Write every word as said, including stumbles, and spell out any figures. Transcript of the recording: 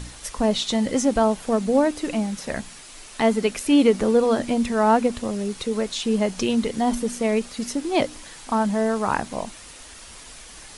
This question Isabelle forbore to answer, as it exceeded the little interrogatory to which she had deemed it necessary to submit on her arrival.